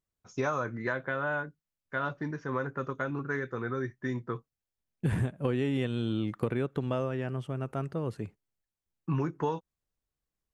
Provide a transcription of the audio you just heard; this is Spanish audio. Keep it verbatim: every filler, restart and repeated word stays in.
demasiado. Aquí ya cada, cada fin de semana está tocando un reggaetonero distinto. Oye, ¿y el corrido tumbado allá no suena tanto o sí? Muy poco.